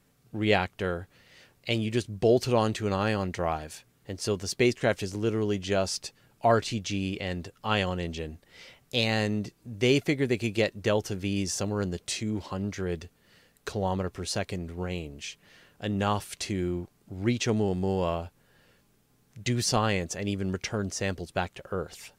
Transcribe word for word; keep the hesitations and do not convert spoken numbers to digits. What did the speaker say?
reactor and you just bolt it onto an ion drive. And so the spacecraft is literally just R T G and ion engine. And they figured they could get delta V's somewhere in the two hundred kilometer per second range, enough to reach Oumuamua, do science, and even return samples back to Earth.